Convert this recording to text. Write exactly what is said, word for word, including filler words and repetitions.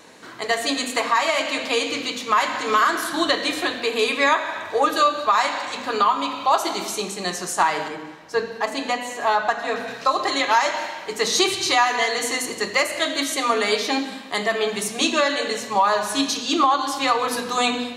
And I think it's the higher educated which might demand through the different behavior also quite economic positive things in a society. So I think that's, uh, but you're totally right, it's a shift share analysis, it's a descriptive simulation, and I mean with Miguel in these more C G E models we are also doing,